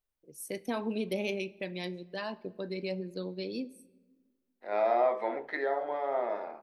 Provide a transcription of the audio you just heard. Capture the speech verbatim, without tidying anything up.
Você tem alguma ideia aí para me ajudar que eu poderia resolver isso? Ah, vamos criar uma.